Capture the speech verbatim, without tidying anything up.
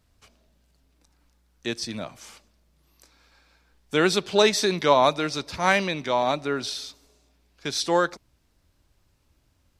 It's enough. There is a place in God, there's a time in God, there's historically